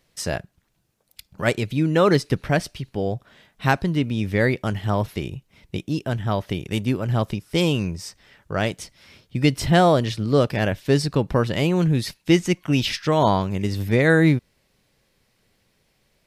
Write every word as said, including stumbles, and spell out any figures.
set, right? If you notice, depressed people happen to be very unhealthy. They eat unhealthy. They do unhealthy things, right? You could tell and just look at a physical person. Anyone who's physically strong and is very